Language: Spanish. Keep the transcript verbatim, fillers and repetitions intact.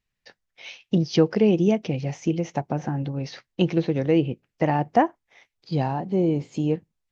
Y yo creería que a ella sí le está pasando eso. Incluso yo le dije, trata ya de decir